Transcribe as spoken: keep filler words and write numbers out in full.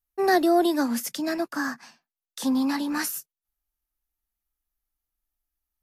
どんな料理がお好きなのか気になります。